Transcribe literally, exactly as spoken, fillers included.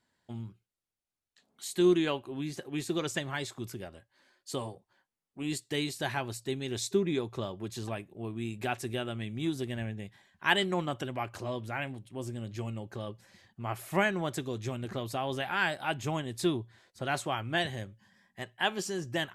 um, studio. We used to, we used to go to the same high school together, so we used they used to have a they made a studio club, which is like where we got together, made music and everything. I didn't know nothing about clubs. I didn't wasn't gonna join no club. My friend went to go join the club, so I was like, I I joined it too. So that's why I met him. And ever since then,